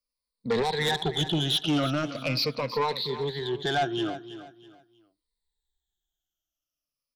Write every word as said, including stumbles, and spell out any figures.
Belarriak ukitu dizkionak haizetakoak irudi dutela dio.